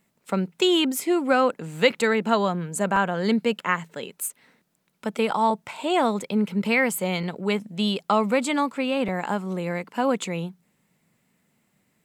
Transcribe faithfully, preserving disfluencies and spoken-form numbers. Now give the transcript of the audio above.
from Thebes who wrote victory poems about Olympic athletes. But they all paled in comparison with the original creator of lyric poetry.